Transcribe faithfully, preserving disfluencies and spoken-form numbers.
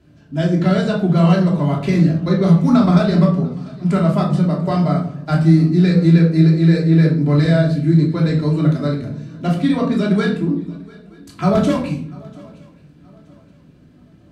na zikaweza kugawanywa kwa Wakenya. Kwa hivyo hakuna mahali ambapo mtu anafaa kusema kwamba ati ile ile ile ile ile mbolea sijui ni kwenda ikauzwa na kadhalika. Nafikiri wapinzani wetu hawachoki.